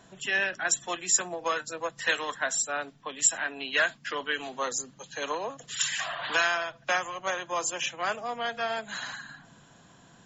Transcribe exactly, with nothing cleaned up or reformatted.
که از پلیس مبارزه با ترور هستن، پلیس امنیت شعبه مبارزه با ترور، و در واقع برای بازداشت من آمدن